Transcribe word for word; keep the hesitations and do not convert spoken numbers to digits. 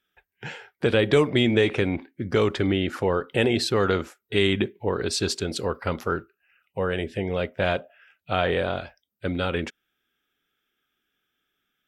that I don't mean they can go to me for any sort of aid or assistance or comfort or anything like that. I uh, am not interested.